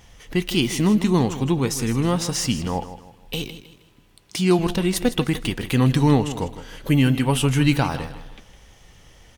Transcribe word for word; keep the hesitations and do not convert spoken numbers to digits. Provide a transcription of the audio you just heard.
Perché se non ti conosco tu puoi essere per un assassino e ti devo portare rispetto perché? Perché non ti conosco, quindi non ti posso giudicare.